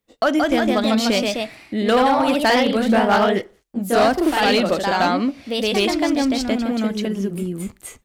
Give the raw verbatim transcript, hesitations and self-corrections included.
עוד יותר דברים שלא יצא ללבוש בעבר, זו התקופה ללבוש אותם, ויש כאן גם שתי תמונות של זוגיות.